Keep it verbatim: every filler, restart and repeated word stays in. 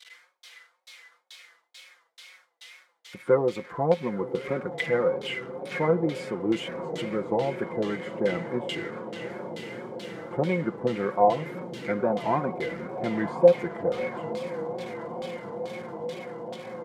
If there is a problem with the printed carriage, try these solutions to resolve the carriage jam issue. Turning the printer off and then on again can reset the carriage.